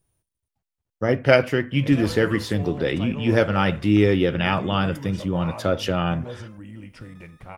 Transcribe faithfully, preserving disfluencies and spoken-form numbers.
Right, Patrick? You do this every single day. You you have an idea, you have an outline of things you want to touch on.